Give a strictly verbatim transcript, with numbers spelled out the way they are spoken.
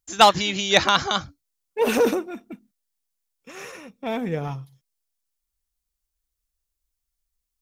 制造 T P 呀、啊！哎呀，